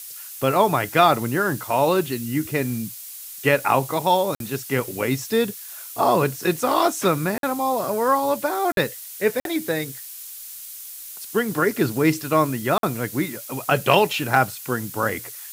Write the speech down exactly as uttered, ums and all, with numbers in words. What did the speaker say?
But oh my God, when you're in college and you can get alcohol and just get wasted, oh, it's it's awesome, man. I'm all we're all about it. If anything, spring break is wasted on the young. Like we adults should have spring break.